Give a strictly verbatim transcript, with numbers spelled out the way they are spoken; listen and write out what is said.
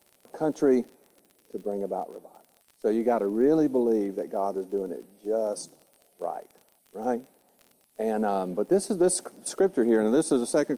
country to bring about revival. So you got to really believe that God is doing it just right, right? And um, but this is this scripture here, and this is a Second